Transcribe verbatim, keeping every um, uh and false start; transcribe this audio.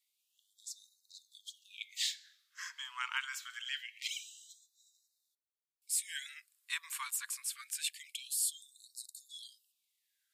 Nee, Mann, alles für die Liebe. Syrien, ebenfalls sechsundzwanzig, kommt aus Südkorea.